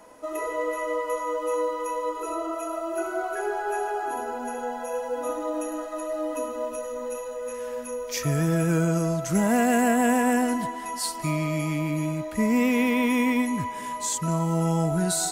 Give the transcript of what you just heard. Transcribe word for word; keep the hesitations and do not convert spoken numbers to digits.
Children sleeping, snow is